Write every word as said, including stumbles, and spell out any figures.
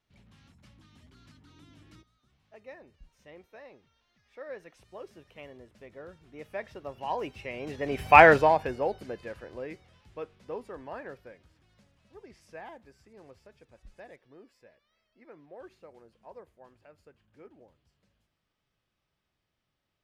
Again, same thing. Sure, his explosive cannon is bigger, the effects of the volley changed, and he fires off his ultimate differently, but those are minor things. Really sad to see him with such a pathetic moveset, even more so when his other forms have such good ones.